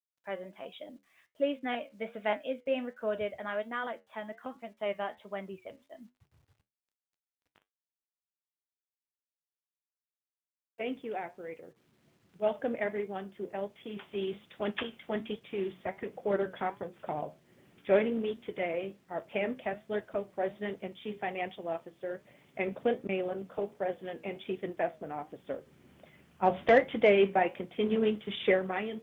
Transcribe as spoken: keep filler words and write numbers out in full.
presentation. Please note this event is being recorded, and I would now like to turn the conference over to Wendy Simpson. Thank you, operator. Welcome everyone to L T C's twenty twenty-two second quarter conference call. Joining me today are Pam Kessler, Co-President and Chief Financial Officer, and Clint Malin, Co-President and Chief Investment Officer. I'll start today by continuing to share my